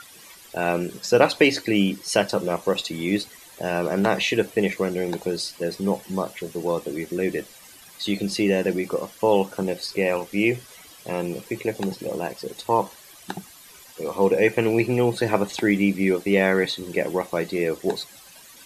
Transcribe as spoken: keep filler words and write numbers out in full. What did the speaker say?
Um, so that's basically set up now for us to use, um, and that should have finished rendering because there's not much of the world that we've loaded. So you can see there that we've got a full kind of scale view, and if we click on this little X at the top, we'll hold it open, and we can also have a three D view of the area so we can get a rough idea of what's